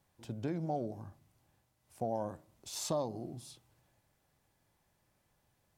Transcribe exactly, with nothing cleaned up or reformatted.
to do more for souls